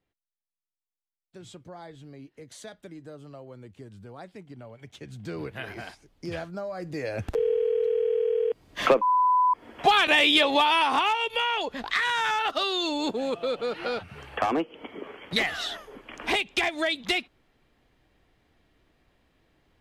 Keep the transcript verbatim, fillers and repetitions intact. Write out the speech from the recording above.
To surprise me, except that he doesn't know when the kids do. I think you know when the kids do at least. You have no idea. What are you, a homo? Oh! Tommy? Yes. Hickory dick.